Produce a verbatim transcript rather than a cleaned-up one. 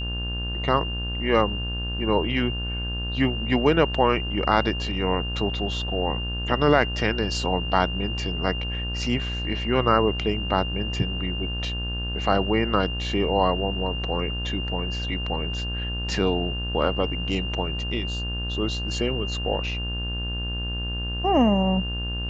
Count you um you know you you you win a point, you add it to your total score, kind of like tennis or badminton. Like, see, if if you and I were playing badminton, we would, if I win, I'd say, oh, I won one point, two points, three points, till whatever the game point is. So it's the same with squash. Hmm.